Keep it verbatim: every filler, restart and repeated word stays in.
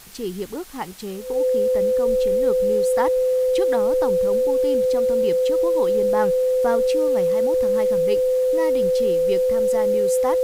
chỉ hiệp ước hạn chế vũ khí tấn công chiến lược New START. Trước đó, Tổng thống Putin trong thông điệp trước Quốc hội Liên bang vào trưa ngày hai mươi mốt tháng hai khẳng định Nga đình chỉ việc tham gia New START